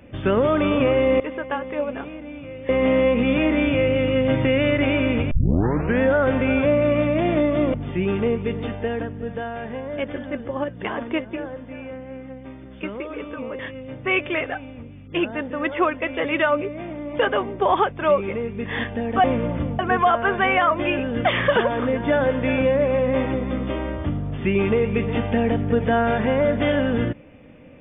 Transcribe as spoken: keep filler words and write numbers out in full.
सोनिए सताते हो ना हीरिए तेरी आंधिए सीने बिच तड़पदा है। मैं तुमसे बहुत प्यार करती हूँ, इसीलिए तुम मुझे देख लेना। एक दिन तुम्हें छोड़कर चली जाऊंगी तो तुम बहुत रोगे, पर मैं वापस नहीं आऊंगी। सीने बिच तड़पदा है दिल।